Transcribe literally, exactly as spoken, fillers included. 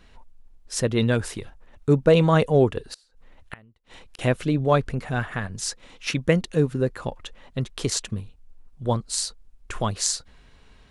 said Enothea. "Obey my orders." And, carefully wiping her hands, she bent over the cot and kissed me, once, twice.